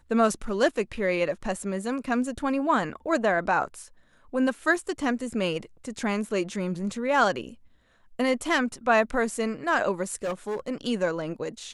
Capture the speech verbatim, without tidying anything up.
The most prolific period of pessimism comes at twenty-one, or thereabouts, when the first attempt is made to translate dreams into reality, an attempt by a person not over skillful in either language.